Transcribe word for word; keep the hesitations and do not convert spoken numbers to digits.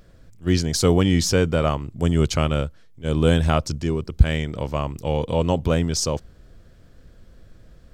reasoning. So when you said that um when you were trying to you know learn how to deal with the pain of um or or not blame yourself,